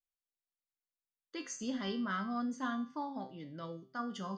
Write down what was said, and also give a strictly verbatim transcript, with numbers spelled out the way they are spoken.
的士喺馬鞍山科學園路兜咗